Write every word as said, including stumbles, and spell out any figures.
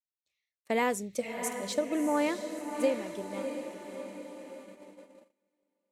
فلازم تحرص على شرب الموية زي ما قلنا.